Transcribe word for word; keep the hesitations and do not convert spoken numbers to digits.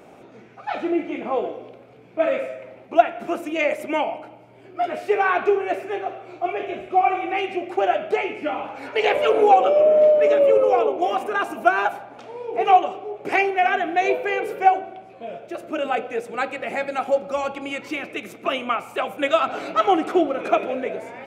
Imagine me getting hold by this black pussy ass Mark. Man, the shit I do to this nigga, I'll make his guardian angel quit a day job. Nigga, if you knew all the, nigga, if you knew all the wars that I survived, and all the pain that I done made fams felt, just put it like this. When I get to heaven, I hope God give me a chance to explain myself, nigga. I'm only cool with a couple niggas.